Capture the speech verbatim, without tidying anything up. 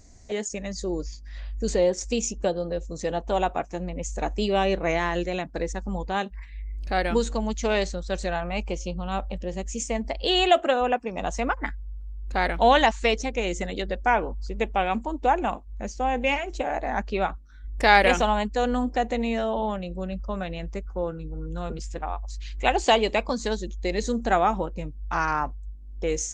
ellas tienen sus, sus sedes físicas donde funciona toda la parte administrativa y real de la empresa como tal. Claro. Busco mucho eso, cerciorarme de que sí es una empresa existente y lo pruebo la primera semana. Claro. O la fecha que dicen ellos de pago. Si te pagan puntual, no. Esto es bien chévere, aquí va. Claro. En este momento nunca he tenido ningún inconveniente con ninguno de mis trabajos. Claro, o sea, yo te aconsejo, si tú tienes un trabajo a, a,